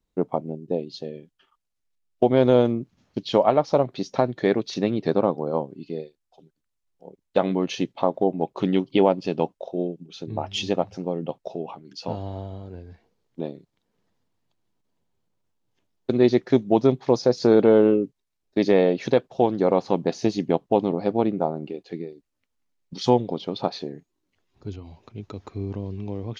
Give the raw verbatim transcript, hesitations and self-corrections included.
봤는데 이제 보면은 그쵸 안락사랑 비슷한 궤로 진행이 되더라고요. 이게 뭐 약물 주입하고 뭐 근육 이완제 넣고 무슨 마취제 음, 같은 걸 넣고 하면서 아, 네네. 네. 근데 이제 그 모든 프로세스를 이제 휴대폰 열어서 메시지 몇 번으로 해버린다는 게 되게 무서운 거죠, 사실. 그죠. 그러니까 그런 걸